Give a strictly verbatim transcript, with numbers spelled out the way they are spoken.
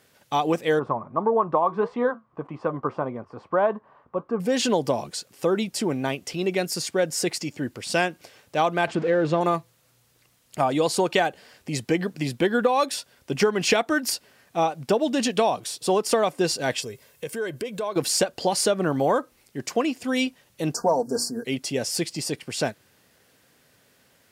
uh, with Arizona. Number one dogs this year, fifty-seven percent against the spread. But divisional dogs, thirty-two and nineteen against the spread, sixty-three percent. That would match with Arizona. Uh, you also look at these bigger these bigger dogs, the German Shepherds, uh, double-digit dogs. So let's start off this, actually. If you're a big dog of set plus seven or more, you're twenty-three and twelve this year, A T S, sixty-six percent.